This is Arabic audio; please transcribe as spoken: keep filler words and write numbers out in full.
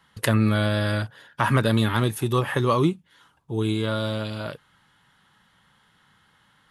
كان آه، احمد امين عامل فيه دور حلو قوي. و آه،